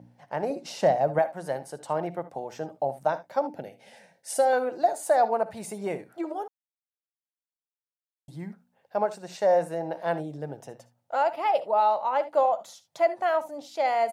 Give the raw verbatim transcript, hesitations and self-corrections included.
And each share represents a tiny proportion of that company. So let's say I want a piece of you. You want you? How much are the shares in Annie Limited? Okay, well, I've got ten thousand shares